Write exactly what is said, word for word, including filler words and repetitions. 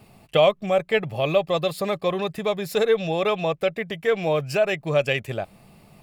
Stock market ଭଲ ପ୍ରଦର୍ଶନ କରୁନଥିବା ବିଷୟରେ ମୋର ମତଟି ଟିକେ ମଜାରେ କୁହାଯାଇଥିଲା।